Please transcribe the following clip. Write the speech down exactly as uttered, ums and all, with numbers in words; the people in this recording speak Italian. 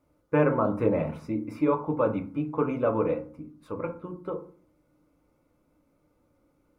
Per mantenersi si occupa di piccoli lavoretti, soprattutto